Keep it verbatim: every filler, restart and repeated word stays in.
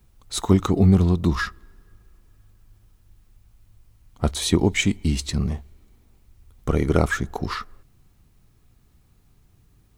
сколько умерло душ от всеобщей истины, проигравшей куш.